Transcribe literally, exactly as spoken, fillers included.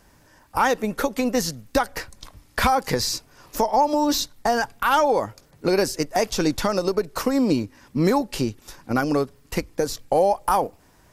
I have been cooking this duck carcass for almost an hour. Look at this, it actually turned a little bit creamy, milky, and I'm gonna take this all out.